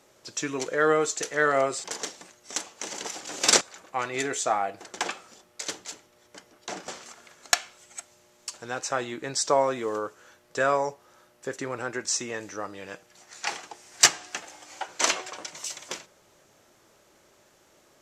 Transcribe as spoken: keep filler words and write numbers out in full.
the two little arrows to arrows on either side. And that's how you install your Dell fifty-one hundred C N drum unit.